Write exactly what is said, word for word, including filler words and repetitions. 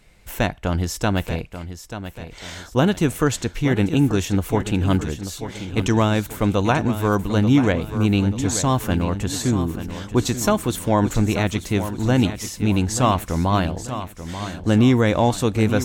effect on his stomachache. Lenitive first appeared in English in the fourteen hundreds. It derived from the Latin verb lenire, meaning to soften or to soothe, which itself was formed from the adjective lenis, meaning soft or mild. Lenire also gave us